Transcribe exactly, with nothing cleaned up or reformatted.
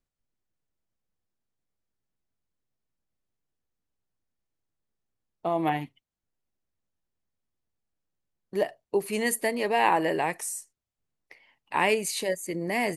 اه معاك. لا، وفي ناس تانية بقى على العكس، عايشة سنها